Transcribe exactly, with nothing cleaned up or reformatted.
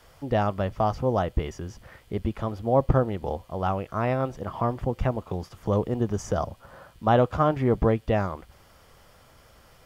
down by phospholipases, it becomes more permeable, allowing ions and harmful chemicals to flow into the cell. Mitochondria break down